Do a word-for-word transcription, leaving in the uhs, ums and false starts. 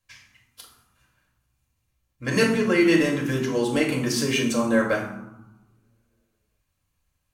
Manipulated individuals making decisions on their behalf.